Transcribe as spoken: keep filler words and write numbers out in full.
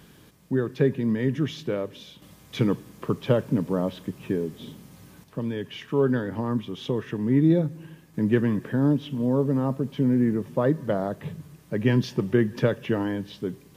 We are taking major steps to protect Nebraska kids from the extraordinary harms of social media and giving parents more of an opportunity to fight back against the big tech giants that